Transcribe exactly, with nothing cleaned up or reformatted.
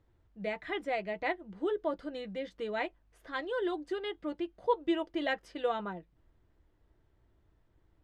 দেখার জায়গাটার ভুল পথনির্দেশ দেওয়ায় স্থানীয় লোকজনের প্রতি খুব বিরক্তি লাগছিল আমার।